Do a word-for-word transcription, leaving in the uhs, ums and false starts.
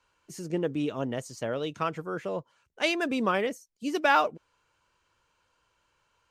this is going to be unnecessarily controversial. I am a B minus. He's about